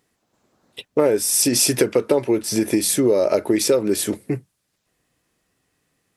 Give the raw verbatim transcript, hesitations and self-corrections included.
Ouais, si, si t'as pas de temps pour utiliser tes sous, à, à quoi ils servent les sous?